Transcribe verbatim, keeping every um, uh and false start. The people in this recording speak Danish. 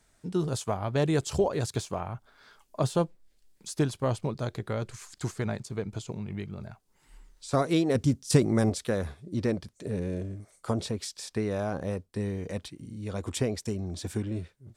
at svare. Hvad er det, jeg tror, jeg skal svare? Og så stille spørgsmål, der kan gøre, at du, du finder ind til, hvem personen i virkeligheden er. Så en af de ting, man skal i den øh, kontekst, det er, at, øh, at i rekrutteringsdelen selvfølgelig